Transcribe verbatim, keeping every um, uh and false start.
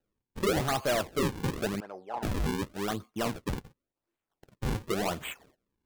two and a half hour food system and then a one hour with lunch, lunch for lunch.